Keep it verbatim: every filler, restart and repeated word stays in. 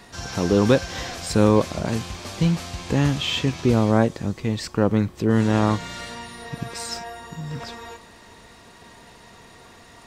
a little bit. So I think that should be alright. Okay, scrubbing through now. Looks, looks